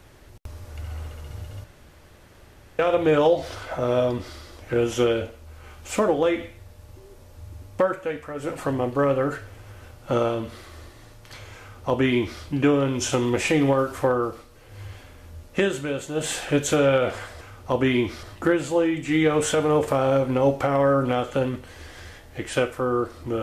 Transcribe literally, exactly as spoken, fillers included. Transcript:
Out of mill um, is a sort of late birthday present from my brother. Um, I'll be doing some machine work for his business. It's a I'll be Grizzly G O seven oh five, no power, nothing except for the